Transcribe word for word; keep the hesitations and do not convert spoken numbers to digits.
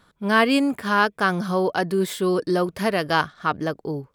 ꯉꯥꯔꯤꯟꯈꯥ ꯀꯥꯡꯍꯧ ꯑꯗꯨꯁꯨ ꯂꯧꯊꯔꯒ ꯍꯥꯞꯂꯛꯎ꯫